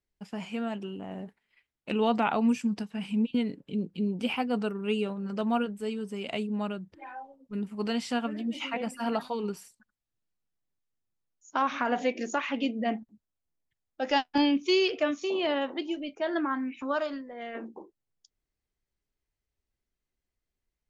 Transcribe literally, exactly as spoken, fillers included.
متفهمة ال- الوضع او مش متفهمين ان ان إن دي حاجة ضرورية، وان ده مرض زيه زي اي مرض، وان فقدان الشغف دي مش حاجة سهلة خالص. صح، على فكرة صح جدا. فكان في كان في فيديو بيتكلم عن حوار ال-